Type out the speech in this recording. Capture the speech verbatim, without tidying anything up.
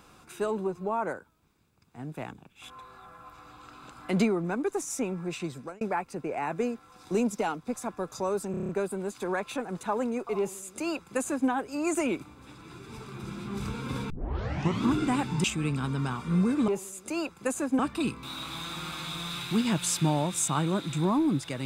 filled with water and vanished. And do you remember the scene where she's running back to the Abbey, leans down, picks up her clothes, and goes in this direction? I'm telling you, it is steep. This is not easy. But on that shooting on the mountain, we're it is steep. This is lucky. We have small, silent drones getting